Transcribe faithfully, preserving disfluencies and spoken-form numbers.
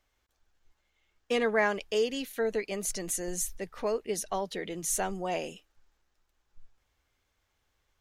In around eighty further instances, the quote is altered in some way.